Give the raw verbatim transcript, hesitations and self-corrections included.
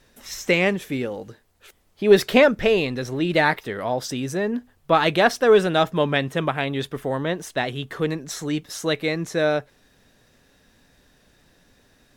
Stanfield. He was campaigned as lead actor all season, but I guess there was enough momentum behind his performance that he couldn't sleep slick into